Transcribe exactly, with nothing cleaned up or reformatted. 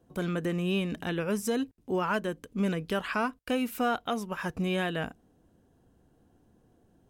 المدنيين العزل وعدد من الجرحى. كيف أصبحت نيالا؟